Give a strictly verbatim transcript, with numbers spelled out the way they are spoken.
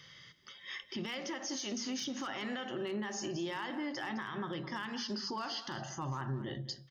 Die Welt hat sich inzwischen verändert und in das Idealbild einer amerikanischen Vorstadt verwandelt.